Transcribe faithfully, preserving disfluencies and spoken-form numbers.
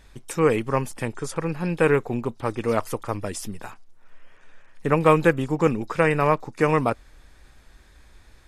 투 에이브럼스 탱크 서른한 대를 공급하기로 약속한 바 있습니다. 이런 가운데 미국은 우크라이나와 국경을 맞